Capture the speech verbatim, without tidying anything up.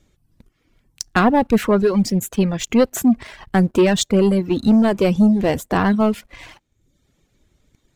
Aber bevor wir uns ins Thema stürzen, an der Stelle wie immer der Hinweis darauf,